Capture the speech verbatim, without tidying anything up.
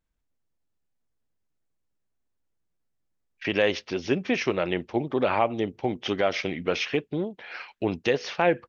Vielleicht sind wir schon an dem Punkt oder haben den Punkt sogar schon überschritten und deshalb